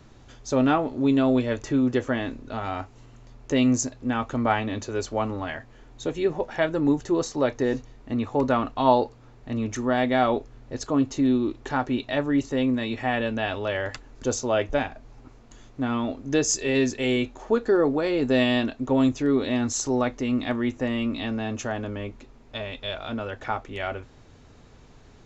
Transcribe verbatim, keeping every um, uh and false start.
So now we know we have two different uh, things now combined into this one layer. So if you have the move tool selected and you hold down Alt and you drag out, it's going to copy everything that you had in that layer just like that. Now this is a quicker way than going through and selecting everything and then trying to make a, a, another copy out of it.